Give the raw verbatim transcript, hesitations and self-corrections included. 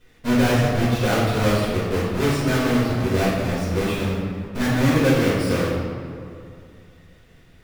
You guys have reached out to us with your voice memos if you'd like an explanation, and we ended up doing so.